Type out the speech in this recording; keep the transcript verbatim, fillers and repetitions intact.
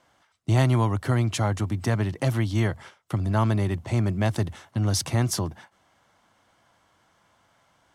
The annual recurring charge will be debited every year from the nominated payment method unless cancelled